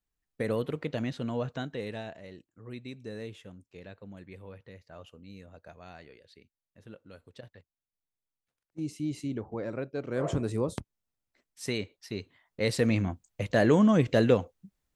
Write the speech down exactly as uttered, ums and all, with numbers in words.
Pero otro que también sonó bastante era el Red Dead Redemption, que era como el viejo oeste de Estados Unidos, a caballo y así. ¿Eso lo, lo escuchaste? Sí, sí, sí, lo jugué. ¿El Red Dead Redemption decís vos? Sí, sí, ese mismo. Está el uno y está el dos.